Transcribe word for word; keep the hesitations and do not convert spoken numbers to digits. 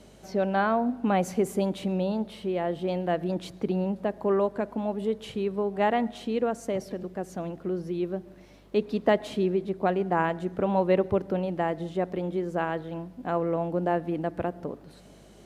Mais recentemente, a Agenda vinte e trinta coloca como objetivo garantir o acesso à educação inclusiva, equitativa e de qualidade, e promover oportunidades de aprendizagem ao longo da vida para todos.